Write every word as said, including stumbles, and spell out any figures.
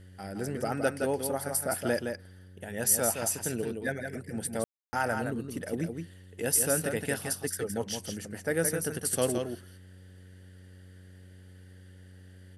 آه، لازم يبقى عندك اللي هو بصراحه يا اسطى اخلاق. يعني يا اسطى حسيت ان اللي قدامك انت مستوى اعلى منه بكتير قوي، يا اسطى انت كده كده خلاص تكسب الماتش، فمش محتاج اصلا انت تكسره.